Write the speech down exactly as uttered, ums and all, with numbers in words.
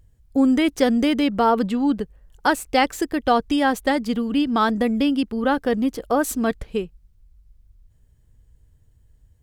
उं'दे चंदे दे बावजूद, अस टैक्स कटौती आस्तै जरूरी मानदंडें गी पूरा करने च असमर्थ हे।